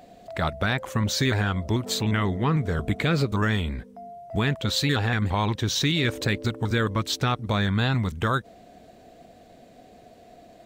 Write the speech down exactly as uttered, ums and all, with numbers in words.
Got back from Siaham Bootsle, no one there because of the rain. Went to Siaham Hall to see if take that were there, but stopped by a man with dark